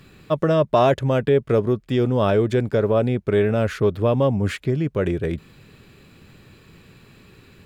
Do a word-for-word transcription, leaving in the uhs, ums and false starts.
આપણા પાઠ માટે પ્રવૃત્તિઓનું આયોજન કરવાની પ્રેરણા શોધવામાં મુશ્કેલી પડી રહી.